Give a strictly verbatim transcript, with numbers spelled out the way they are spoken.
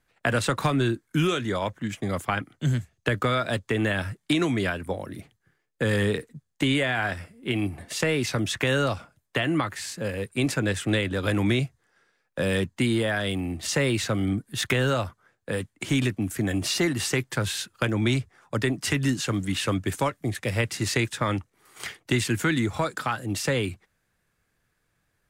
er der så kommet yderligere oplysninger frem, mm-hmm. der gør, at den er endnu mere alvorlig. Øh, det er en sag, som skader Danmarks øh, internationale renommé. Øh, det er en sag, som skader øh, hele den finansielle sektors renommé, og den tillid, som vi som befolkning skal have til sektoren. Det er selvfølgelig i høj grad en sag,